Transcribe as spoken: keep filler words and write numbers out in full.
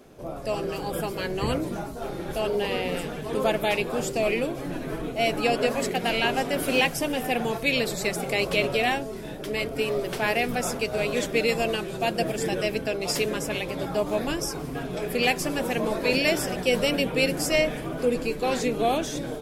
των Οθωμανών, των, ε, του βαρβαρικού στόλου, ε, διότι όπως καταλάβατε φυλάξαμε θερμοπύλες ουσιαστικά η Κέρκυρα, με την παρέμβαση και του Αγίου Σπυρίδωνα που πάντα προστατεύει το νησί μας αλλά και τον τόπο μας. Φυλάξαμε θερμοπύλες και δεν υπήρξε τουρκικό ζυγός